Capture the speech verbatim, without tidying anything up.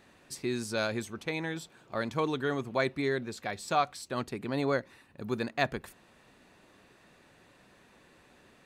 His uh, his retainers are in total agreement with Whitebeard. This guy sucks. Don't take him anywhere. With an epic